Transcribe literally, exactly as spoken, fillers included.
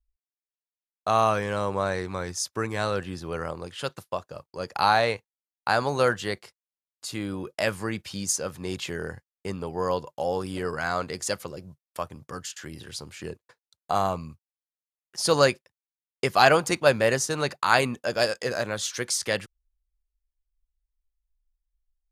Oh, you know, my my spring allergies or whatever. I'm like, "Shut the fuck up." Like, I I'm allergic to every piece of nature in the world all year round except for, like, fucking birch trees or some shit. Um, so, like, if I don't take my medicine, like, I n like, I in a strict schedule